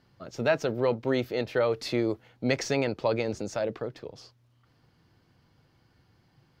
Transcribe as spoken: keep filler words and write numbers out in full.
So that's a real brief intro to mixing and plugins inside of Pro Tools.